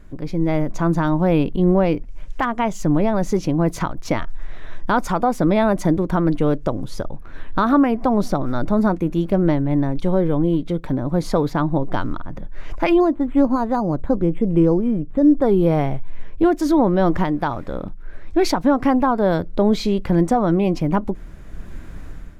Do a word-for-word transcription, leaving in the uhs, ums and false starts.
现在常常会因为大概什么样的事情会吵架，然后吵到什么样的程度，他们就会动手。然后他们一动手呢，通常弟弟跟妹妹呢就会容易就可能会受伤或干嘛的。他因为这句话让我特别去留意，真的耶，因为这是我没有看到的。因为小朋友看到的东西，可能在我们面前他不